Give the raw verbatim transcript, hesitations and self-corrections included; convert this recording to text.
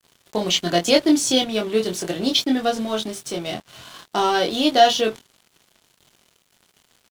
помощь многодетным семьям, людям с ограниченными возможностями, и даже